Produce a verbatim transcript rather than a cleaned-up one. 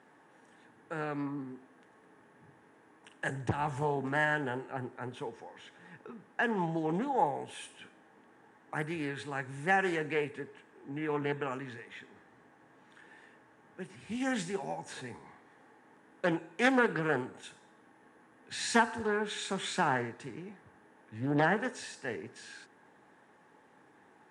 um, a Davao man, and, and, and so forth. And more nuanced ideas like variegated neoliberalization. But here's the odd thing. An immigrant settler society, United States,